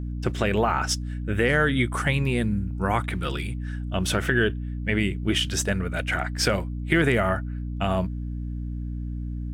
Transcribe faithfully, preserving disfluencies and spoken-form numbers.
to play last. They're Ukrainian rockabilly. Um, so I figured maybe we should just end with that track. So here they are. Um,